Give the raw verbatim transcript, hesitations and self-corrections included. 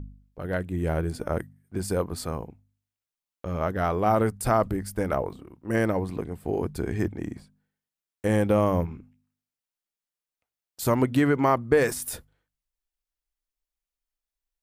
I gotta give y'all this uh, this episode. Uh, I got a lot of topics that I was, man, I was looking forward to hitting these. And um, so I'm gonna give it my best.